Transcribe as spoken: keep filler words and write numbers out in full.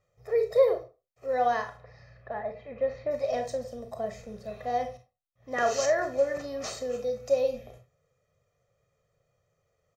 three, two. Relax. Guys, you're just here to answer some questions, okay? Now, where were you two the day